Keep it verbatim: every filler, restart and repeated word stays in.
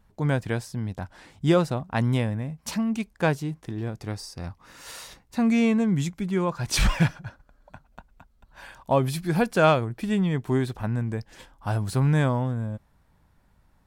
꾸며드렸습니다. 이어서 안예은의 창귀까지 들려드렸어요. 창귀는 뮤직비디오와 같이 봐야 어, 뮤직비디오 살짝 우리 피디님이 보여줘서 봤는데 아 무섭네요. 네.